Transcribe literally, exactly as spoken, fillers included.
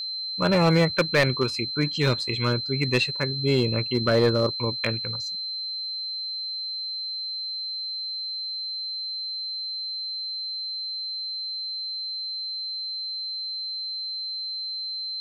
মানে আমি একটা প্ল্যান করছি, তুই কি ভাবছিস? মানে তুই কি দেশে থাকবি নাকি বাইরে যাওয়ার কোনো প্ল্যান ট্যান আছে?